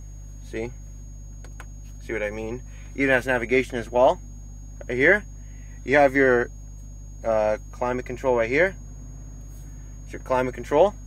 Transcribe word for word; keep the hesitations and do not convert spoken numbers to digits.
See? See what I mean? Even has navigation as well. Right here. You have your uh, climate control right here. It's your climate control.